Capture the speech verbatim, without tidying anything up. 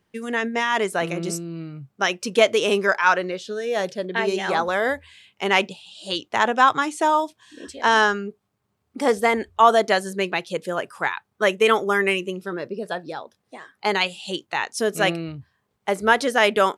do when I'm mad is like mm. I just like to get the anger out initially. I tend to be I a yell. yeller, and I hate that about myself. Me too. Um, because then all that does is make my kid feel like crap. Like they don't learn anything from it because I've yelled. Yeah, and I hate that. So it's like mm. as much as I don't